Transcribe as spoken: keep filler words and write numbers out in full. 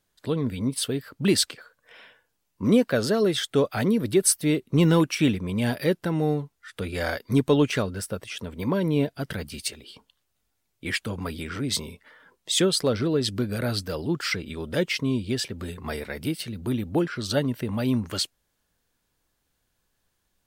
склонен винить своих близких. Мне казалось, что они в детстве не научили меня этому, что я не получал достаточно внимания от родителей. И что в моей жизни все сложилось бы гораздо лучше и удачнее, если бы мои родители были больше заняты моим воспитанием.